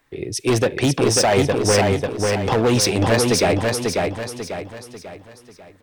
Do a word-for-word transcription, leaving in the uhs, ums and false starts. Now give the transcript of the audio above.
is, is that people is say that, that when, that when police, police investigate, investigate, investigate, investigate, investigate, investigate,